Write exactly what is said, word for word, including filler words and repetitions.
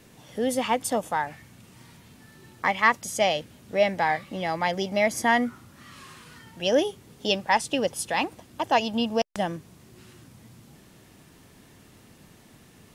Who's ahead so far? I'd have to say, Rambar, you know, my lead mare's son. Really? He impressed you with strength? I thought you'd need wisdom.